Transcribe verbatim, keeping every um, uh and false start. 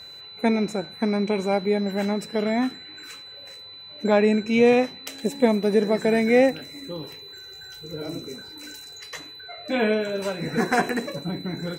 Financer financer साहब भी हमें फाइनेंस कर रहे हैं, गाड़ी इनकी है, इस पे हम तजुर्बा करेंगे।